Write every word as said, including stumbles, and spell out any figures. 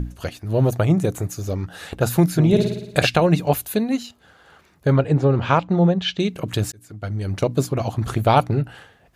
sprechen. Wollen wir uns mal hinsetzen zusammen? Das funktioniert erstaunlich oft, finde ich, wenn man in so einem harten Moment steht, ob das jetzt bei mir im Job ist oder auch im Privaten.